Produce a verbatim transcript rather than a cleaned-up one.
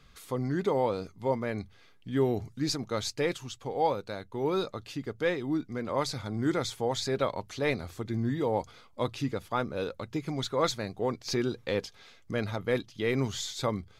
for nytåret, hvor man jo ligesom gør status på året, der er gået, og kigger bagud, men også har nytårsforsætter og planer for det nye år, og kigger fremad. Og det kan måske også være en grund til, at man har valgt Janus som